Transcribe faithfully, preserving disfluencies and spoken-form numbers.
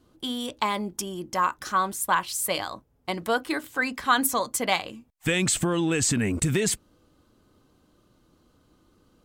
E N D dot com slash sale and book your free consult today. Thanks for listening to this